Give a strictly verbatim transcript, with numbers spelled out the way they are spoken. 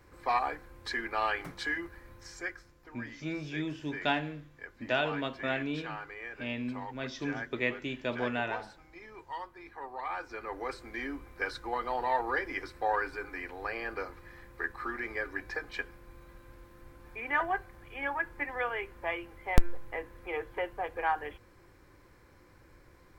five two nine two six three six six. Yuzukan dal makhani and mushroom spaghetti carbonara. What's new on the horizon, or what's new that's going on already as far as in the land of recruiting and retention? You know what's you know what's been really exciting, Tim, as you know, since I've been on this